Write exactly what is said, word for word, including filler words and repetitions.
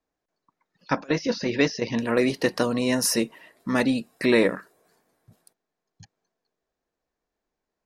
Apareció seis veces en la revista estadounidense "Marie Claire".